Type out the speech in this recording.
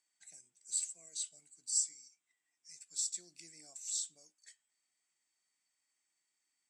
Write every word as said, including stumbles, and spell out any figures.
and as far as one could see, it was still giving off smoke.